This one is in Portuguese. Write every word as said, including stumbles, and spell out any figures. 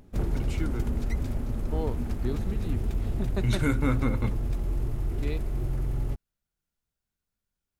Curitiba. Pô, Deus me livre. Porque